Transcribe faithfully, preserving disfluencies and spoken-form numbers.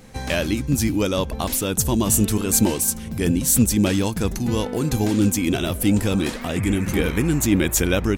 Erleben Sie Urlaub abseits vom Massentourismus. Genießen Sie Mallorca pur und wohnen Sie in einer Finca mit eigenem Pool. Gewinnen Sie mit Celebrity